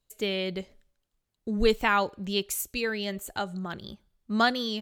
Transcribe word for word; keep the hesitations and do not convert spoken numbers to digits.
without the experience of money. Money